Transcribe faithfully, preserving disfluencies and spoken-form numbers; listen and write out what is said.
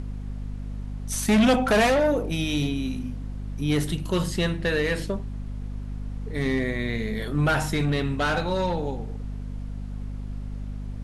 Sí lo creo y, y estoy consciente de eso. Eh, más sin embargo,